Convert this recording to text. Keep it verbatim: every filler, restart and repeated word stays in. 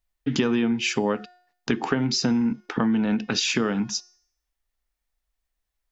Gilliam Short, The Crimson Permanent Assurance.